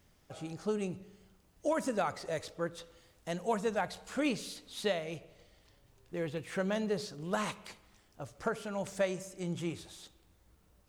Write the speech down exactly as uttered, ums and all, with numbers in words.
including Orthodox experts and Orthodox priests, say there's a tremendous lack of personal faith in Jesus.